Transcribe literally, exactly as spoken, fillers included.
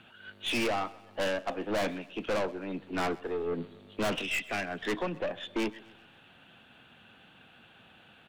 sia eh, a Betlemme che però ovviamente in altre, in altre città, in altri contesti.